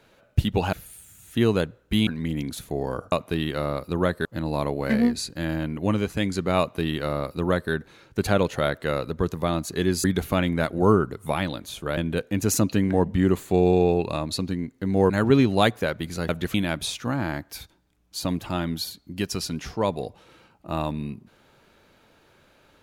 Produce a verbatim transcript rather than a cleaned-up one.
people have feel that being meanings for the uh, the record in a lot of ways. Mm-hmm. And one of the things about the uh, the record, the title track, uh, The Birth of Violence, it is redefining that word, violence, right? And uh, into something more beautiful, um, something more. And I really like that because I have different abstract sometimes gets us in trouble. Um,